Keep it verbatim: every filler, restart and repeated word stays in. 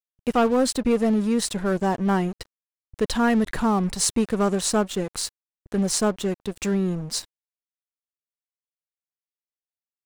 If I was to be of any use to her that night, the time had come to speak of other subjects than the subject of dreams.